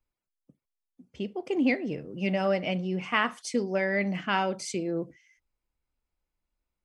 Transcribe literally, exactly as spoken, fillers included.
people can hear you, you know, and, and you have to learn how to